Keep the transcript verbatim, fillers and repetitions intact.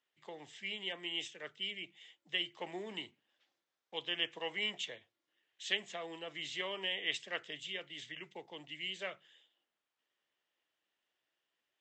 i confini amministrativi dei comuni o delle province, senza una visione e strategia di sviluppo condivisa,